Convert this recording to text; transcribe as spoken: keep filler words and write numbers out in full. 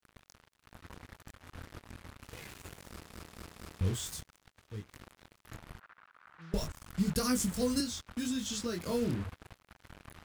Ghost? Wait. What? You died from falling this? Usually it's just like, oh.